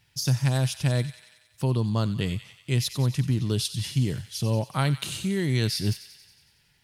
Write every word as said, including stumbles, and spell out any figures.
the hashtag Photo Monday, it's going to be listed here. So I'm curious if